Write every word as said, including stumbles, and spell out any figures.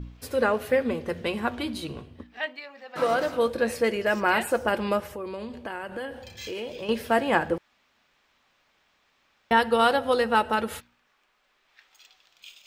Misturar o fermento, é bem rapidinho. Agora vou transferir a massa para uma forma untada e enfarinhada. E agora vou levar para o